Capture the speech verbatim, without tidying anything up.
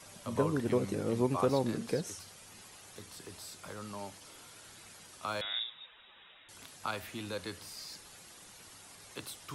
الجو دلوقتي اظن طلعوا من الكاس. It's it's I don't know. I I feel that it's it's too